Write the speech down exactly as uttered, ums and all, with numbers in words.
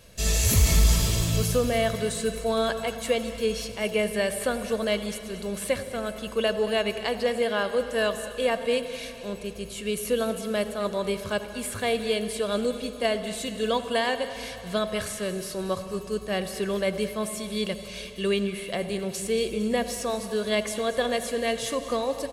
Au sommaire de ce point, actualité à Gaza, cinq journalistes, dont certains qui collaboraient avec Al Jazeera, Reuters et A P, ont été tués ce lundi matin dans des frappes israéliennes sur un hôpital du sud de l'enclave. vingt personnes sont mortes au total selon la défense civile. L'ONU a dénoncé une absence de réaction internationale choquante.